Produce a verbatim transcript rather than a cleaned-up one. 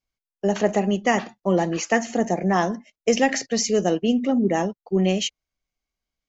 La fraternitat o l'amistat fraternal és l'expressió del vincle moral que uneix.